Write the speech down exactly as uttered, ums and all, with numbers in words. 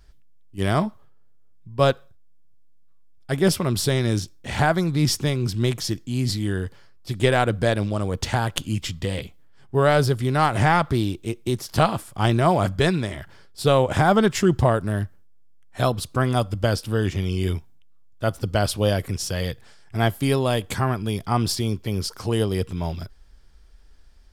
you know? But I guess what I'm saying is having these things makes it easier to get out of bed and want to attack each day. Whereas if you're not happy, it, it's tough. I know, I've been there. So having a true partner helps bring out the best version of you. That's the best way I can say it. And I feel like currently I'm seeing things clearly at the moment.